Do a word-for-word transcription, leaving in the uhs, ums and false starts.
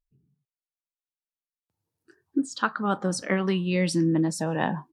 Let's talk about those early years in Minnesota.